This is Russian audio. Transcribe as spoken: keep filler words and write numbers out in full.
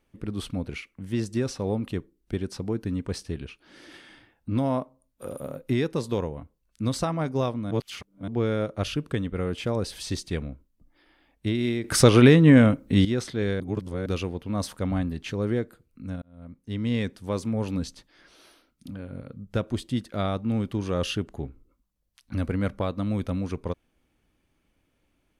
предусмотришь. Везде соломки перед собой ты не постелишь. Но и это здорово. Но самое главное, вот, чтобы ошибка не превращалась в систему. И, к сожалению, если даже вот у нас в команде человек э, имеет возможность э, допустить одну и ту же ошибку, например, по одному и тому же